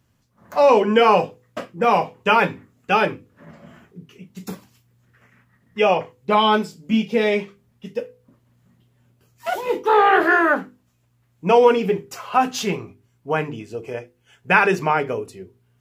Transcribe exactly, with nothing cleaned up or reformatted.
Oh no, no, done, done. Get the, yo, Don's, B K, get the fuck out of here. No one even touching Wendy's, okay? That is my go-to.